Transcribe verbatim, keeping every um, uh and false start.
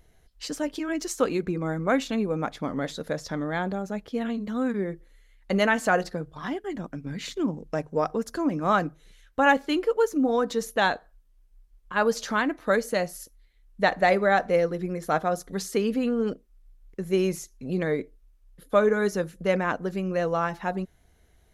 She's like, you know, I just thought you'd be more emotional. You were much more emotional the first time around. I was like, yeah, I know. And then I started to go, why am I not emotional? Like, what, what's going on? But I think it was more just that I was trying to process that they were out there living this life. I was receiving these, you know, photos of them out living their life, having